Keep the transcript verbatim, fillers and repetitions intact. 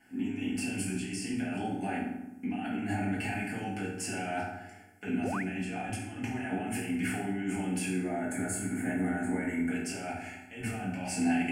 in, in terms of the G C battle, like Martin had a mechanical, but uh, but nothing major. I just want to point out one thing before we move on to uh, to our superfan who is waiting, but uh, Edvard Boasson